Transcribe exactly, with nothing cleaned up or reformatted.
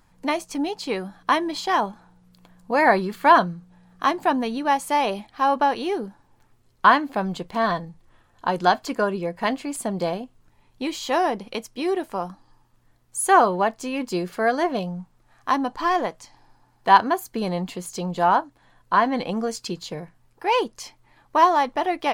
Nice to meet you. I'm Michelle. Where are you from? I'm from the U S A. How about you? I'm from Japan. I'd love to go to your country someday. You should. It's beautiful. So, what do you do for a living? I'm a pilot. That must be an interesting job. I'm an English teacher. Great. Well, I'd better get